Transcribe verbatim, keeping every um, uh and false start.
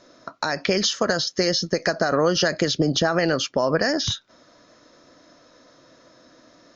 A aquells forasters de Catarroja que es menjaven els pobres?